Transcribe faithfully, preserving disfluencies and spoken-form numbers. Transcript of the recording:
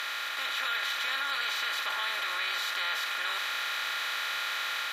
George generally sits behind the raised desk. No